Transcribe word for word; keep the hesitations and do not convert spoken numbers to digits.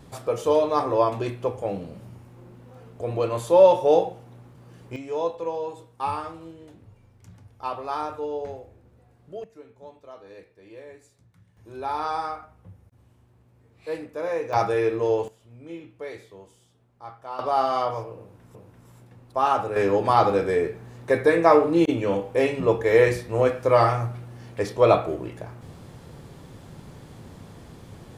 Las personas lo han visto con, con buenos ojos y otros han hablado mucho en contra de este, y es la entrega de los mil pesos a cada padre o madre de, que tenga un niño en lo que es nuestra escuela pública.